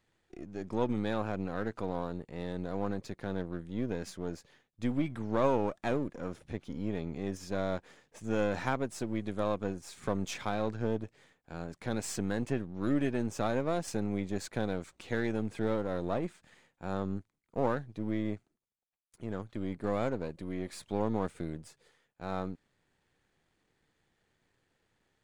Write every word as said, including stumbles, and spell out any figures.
the Globe and Mail had an article on, and I wanted to kind of review this, was, do we grow out of picky eating? Is uh, the habits that we develop as from childhood uh, kind of cemented, rooted inside of us, and we just kind of carry them throughout our life? Um, or do we, you know, do we grow out of it? Do we explore more foods? Um,